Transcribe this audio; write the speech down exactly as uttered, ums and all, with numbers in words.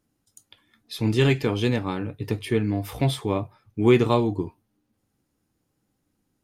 Son directeur général est actuellement François Ouédraogo.